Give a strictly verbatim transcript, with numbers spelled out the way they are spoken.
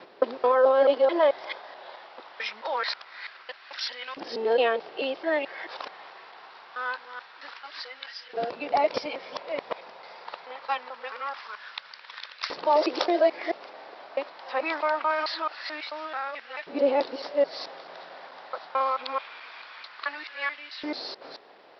You have this.